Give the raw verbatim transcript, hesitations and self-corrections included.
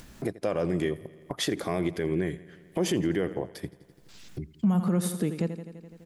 하겠다라는 게 확실히 강하기 때문에 훨씬 유리할 것 같아. 정말 그럴 수도 있겠다.